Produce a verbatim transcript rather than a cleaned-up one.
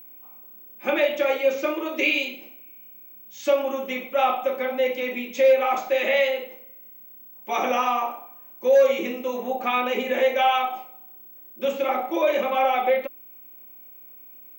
हमें चाहिए समृद्धि। समृद्धि प्राप्त करने के भी छह रास्ते हैं। पहला, कोई हिंदू भूखा नहीं रहेगा। दूसरा, कोई हमारा बेटा